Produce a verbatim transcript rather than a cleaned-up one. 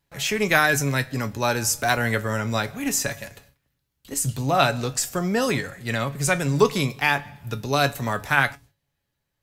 shooting guys and like, you know, blood is spattering everywhere. And I'm like, wait a second. This blood looks familiar, you know, because I've been looking at the blood from our pack